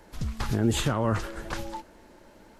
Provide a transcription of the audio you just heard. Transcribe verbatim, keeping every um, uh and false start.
and the shower.